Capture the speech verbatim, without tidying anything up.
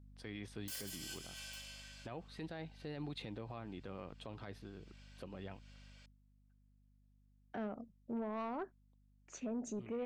这也是一个礼物了。然后现在现在目前的话，你的状态是怎么样？呃，我前几个月